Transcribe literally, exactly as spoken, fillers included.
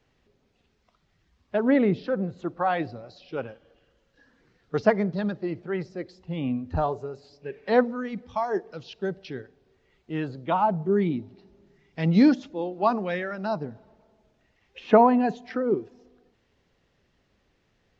That really shouldn't surprise us, should it? For Second Timothy three sixteen tells us that every part of Scripture is God-breathed and useful one way or another, showing us truth,